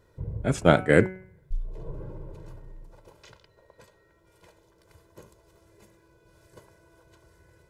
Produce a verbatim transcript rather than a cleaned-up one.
That's not good.